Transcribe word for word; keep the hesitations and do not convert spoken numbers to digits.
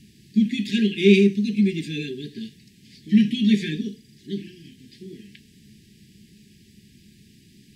Coup de queue très long. Et pourquoi tu mets des feuilles à droite là? Plutôt de les faire à gauche. Non.